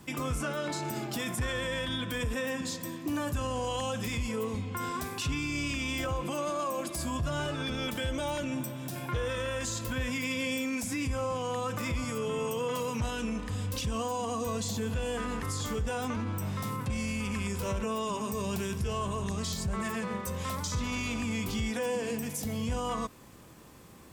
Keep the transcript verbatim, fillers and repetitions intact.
گذشت که دل بهش ندادی و کی آورد تو قلب من عشق به این زیادی و من که عاشقت شدم بیقرار داشتنت چی گیرت میاد.